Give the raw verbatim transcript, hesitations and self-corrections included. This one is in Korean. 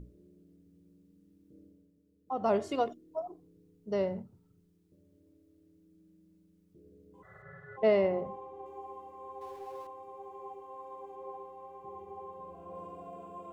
아, 날씨가 추워? 네. 네.